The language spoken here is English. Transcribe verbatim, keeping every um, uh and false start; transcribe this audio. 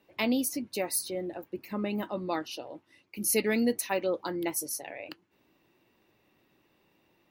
any suggestion of becoming a marshal, considering the title unnecessary.